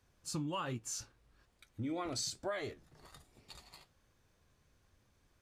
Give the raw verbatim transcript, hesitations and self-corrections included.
some lights. And you want to spray it.